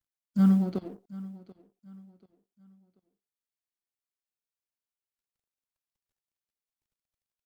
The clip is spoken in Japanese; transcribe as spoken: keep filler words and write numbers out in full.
なるほど、なるほど、なるほど、なるほど。